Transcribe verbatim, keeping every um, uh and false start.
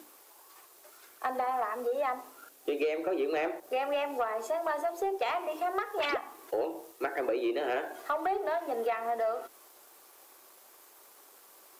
Anh đang làm gì anh? Chơi game, có gì không em? Game game hoài, sáng mai sắp xếp trả em đi khám mắt nha. Ủa, mắt em bị gì nữa hả? Không biết nữa, nhìn gần là được.